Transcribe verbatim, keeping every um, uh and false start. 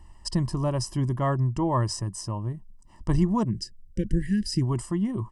asked him to let us through the garden door, said Sylvie. But he wouldn't. But perhaps he would for you.